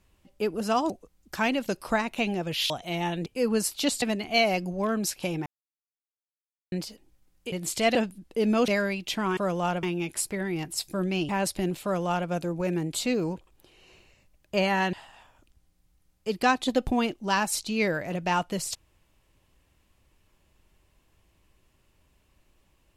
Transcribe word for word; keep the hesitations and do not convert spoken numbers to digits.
It was all kind of the cracking of a shell, and it was just of an egg, worms came out. And instead of emotionally trying for a lot of experience for me, has been for a lot of other women too. And it got to the point last year at about this time